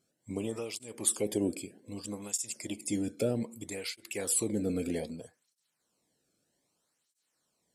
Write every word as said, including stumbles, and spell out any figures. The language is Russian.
Мы не должны опускать руки; нужно вносить коррективы там, где ошибки особенно наглядны.